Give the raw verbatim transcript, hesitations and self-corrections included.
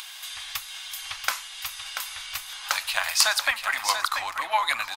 Okay, so it's been pretty well recorded, but what we're going to